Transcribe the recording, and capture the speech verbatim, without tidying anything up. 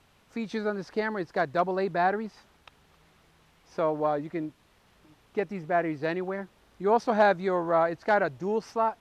features on this camera. It's got double A batteries, so uh, you can get these batteries anywhere. You also have your, uh, it's got a dual slot